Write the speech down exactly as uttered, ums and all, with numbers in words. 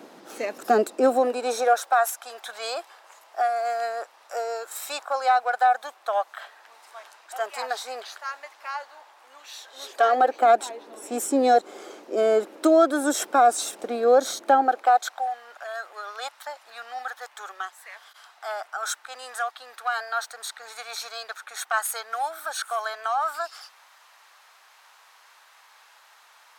Certo. Portanto, eu vou-me dirigir ao espaço quinto D, uh, uh, fico ali a aguardar do toque. Muito bem. Portanto, imagino. Está marcado nos, nos Estão marcados, locais, sim senhor. Uh, todos os espaços exteriores estão marcados com uh, a letra e o número da turma. Certo. Uh, aos pequeninos ao quinto ano nós temos que nos dirigir ainda porque o espaço é novo, a escola é nova.